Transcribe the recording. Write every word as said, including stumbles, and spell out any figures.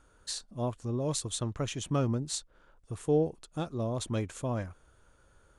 After the loss of some precious moments, the fort at last made fire.